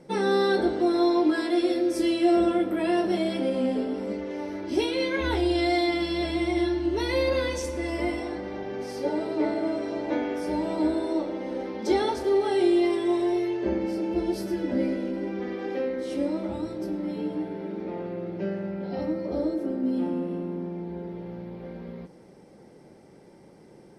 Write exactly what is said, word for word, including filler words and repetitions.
Another moment into your gravity. Here I am, and I stand so tall, just the way I'm supposed to be. You're onto me, all over me.